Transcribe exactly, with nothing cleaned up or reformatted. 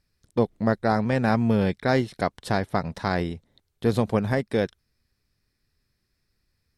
ตกมากลางแม่น้ำเมยใกล้กับชายฝั่งไทยจนส่งผลให้เกิด